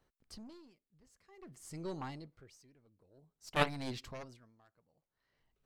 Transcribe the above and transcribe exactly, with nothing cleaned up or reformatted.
to me, this kind of single-minded pursuit of a goal starting at age twelve is remarkable.